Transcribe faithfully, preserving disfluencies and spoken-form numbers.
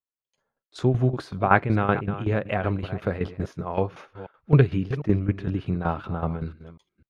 So wuchs Wagener in eher ärmlichen Verhältnissen auf und erhielt den mütterlichen Nachnamen.